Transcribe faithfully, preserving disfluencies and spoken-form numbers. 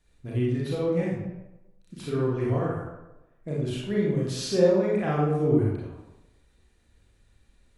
Then he did so again, considerably harder, and the screen went sailing out of the window.